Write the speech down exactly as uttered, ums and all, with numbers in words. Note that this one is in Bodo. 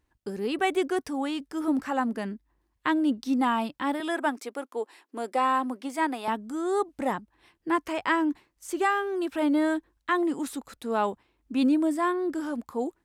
ओरैबायदि गोथौवै गोहोम खालामगोन! आंनि गिनाय आरो लोरबांथिफोरखौ मोगा मोगि जानाया गोब्राब, नाथाय आं सिगांनिफ्रायनो आंनि उसुखुथुआव बेनि मोजां गोहोमखौ